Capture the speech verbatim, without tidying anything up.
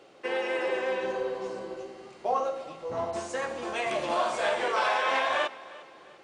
All the people all set me way.